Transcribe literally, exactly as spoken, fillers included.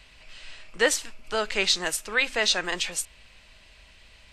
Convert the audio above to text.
This location has three fish I'm interested in.